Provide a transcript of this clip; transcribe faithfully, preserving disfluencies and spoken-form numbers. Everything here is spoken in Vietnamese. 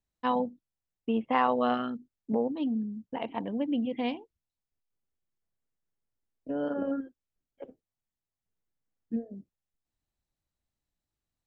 sao vì sao ờ, bố mình lại phản ứng với mình như thế chứ. Ừ.